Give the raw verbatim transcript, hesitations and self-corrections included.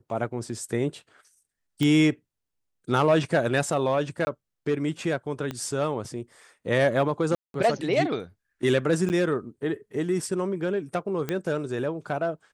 paraconsistente, que na lógica, nessa lógica permite a contradição, assim, é, é uma coisa... Brasileiro? Que, ele é brasileiro, ele, ele, se não me engano, ele tá com noventa anos, ele é um cara